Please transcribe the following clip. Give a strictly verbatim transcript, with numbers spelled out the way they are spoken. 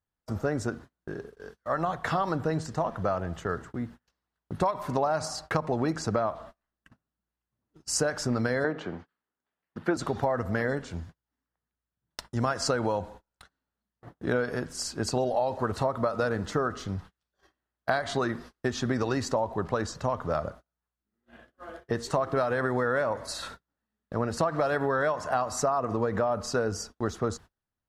some things that are not common things to talk about in church. We we talked for the last couple of weeks about sex in the marriage and the physical part of marriage, and you might say, well, you know, it's it's a little awkward to talk about that in church, and actually, it should be the least awkward place to talk about it. It's talked about everywhere else, and when it's talked about everywhere else outside of the way God says we're supposed to,